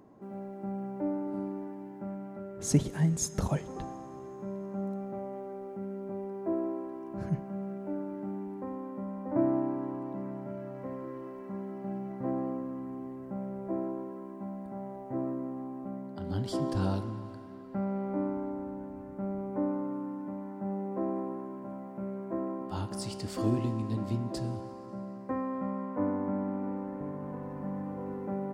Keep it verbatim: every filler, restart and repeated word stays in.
sich einst trollt. An manchen Tagen wagt sich der Frühling in den Winter